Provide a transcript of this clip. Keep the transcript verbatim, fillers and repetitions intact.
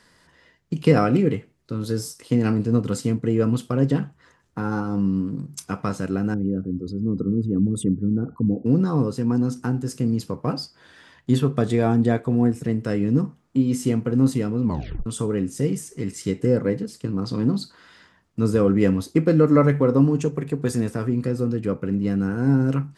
y quedaba libre. Entonces, generalmente nosotros siempre íbamos para allá a, mm, a pasar la Navidad. Entonces, nosotros nos íbamos siempre una, como una o dos semanas antes que mis papás. Y sus papás llegaban ya como el treinta y uno y siempre nos íbamos más o menos sobre el seis el siete de Reyes, que es más o menos, nos devolvíamos. Y pues lo, lo recuerdo mucho porque pues en esta finca es donde yo aprendí a nadar,